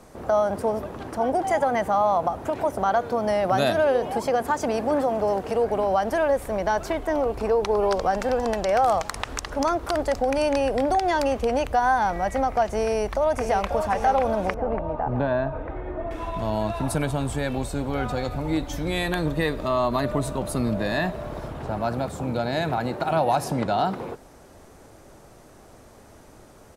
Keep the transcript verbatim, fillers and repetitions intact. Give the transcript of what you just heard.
저 전국체전에서 풀코스 마라톤을 완주를 네. 두 시간 사십이 분 정도 기록으로 완주를 했습니다. 칠 등으로 기록으로 완주를 했는데요. 그만큼 제 본인이 운동량이 되니까 마지막까지 떨어지지 않고 잘 따라오는 모습입니다. 네. 어, 김선혜 선수의 모습을 저희가 경기 중에는 그렇게 어, 많이 볼 수가 없었는데 자, 마지막 순간에 많이 따라왔습니다.